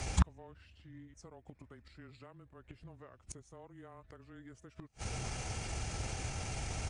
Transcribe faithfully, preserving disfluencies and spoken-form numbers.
Co roku tutaj przyjeżdżamy po jakieś nowe akcesoria, także jesteśmy